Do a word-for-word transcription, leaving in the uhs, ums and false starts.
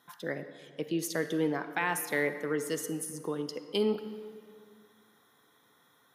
after it. If you start doing that faster, the resistance is going to increase.